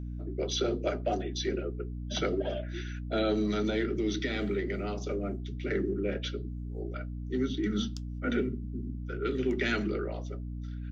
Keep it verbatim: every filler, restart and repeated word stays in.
I got served by bunnies, you know, but so what? Um, and they, there was gambling, and Arthur liked to play roulette and all that. He was he was quite a, a little gambler, Arthur.